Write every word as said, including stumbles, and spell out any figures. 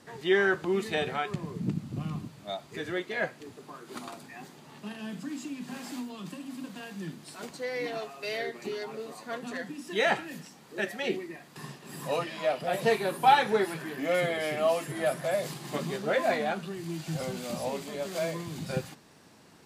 deer moose head hunt. Wow. Uh, it says right there. I appreciate you passing along. Thank you for the bad news. Ontario Bear Deer Moose Hunter. Yeah, that's me. Oh yeah, I take a five-way with me. Yeah, yeah, yeah, O G F A. Fucking right I am. O G F A.